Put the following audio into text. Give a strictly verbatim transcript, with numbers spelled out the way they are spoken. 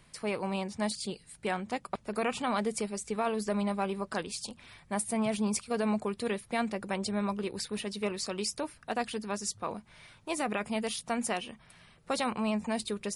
Swoje umiejętności w piątek. Tegoroczną edycję festiwalu zdominowali wokaliści. Na scenie Żnińskiego Domu Kultury w piątek będziemy mogli usłyszeć wielu solistów, a także dwa zespoły. Nie zabraknie też tancerzy. Poziom umiejętności uczestników